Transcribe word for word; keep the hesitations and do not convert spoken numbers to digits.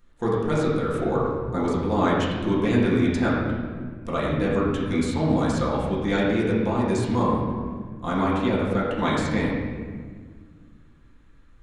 For the present, therefore, I was obliged to abandon the attempt, but I endeavored to console myself with the idea that by this mode I might yet effect my escape.